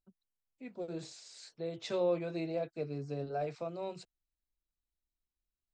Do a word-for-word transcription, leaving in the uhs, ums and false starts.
Y pues, de hecho, yo diría que desde el iPhone once